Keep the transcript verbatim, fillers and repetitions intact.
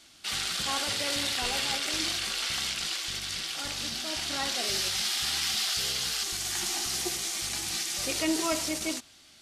सारा तेल मसाला डाल देंगे और इसको फ्राई करेंगे। चिकन को अच्छे से